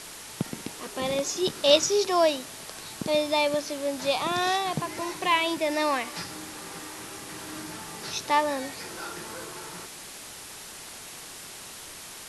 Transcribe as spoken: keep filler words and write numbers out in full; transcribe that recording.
Aparece esses dois. Mas daí vocês vão dizer, ah, é pra comprar ainda, não é? Instalando.